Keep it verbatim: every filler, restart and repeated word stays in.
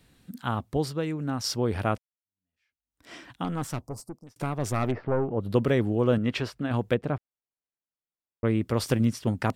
a pozve ju na svoj hrad. Anna sa postupne stáva závislou od dobrej vôle nečestného Petra, ktorý prostredníctvom kap